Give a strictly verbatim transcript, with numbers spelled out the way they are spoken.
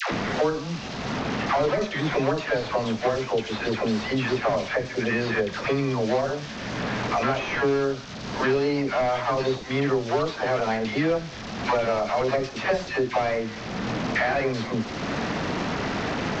important. I would like to do some more tests on the water filter system and see just how effective it is at cleaning the water. I'm not sure really uh, how this meter works. I have an idea, but uh, I would like to test it by adding some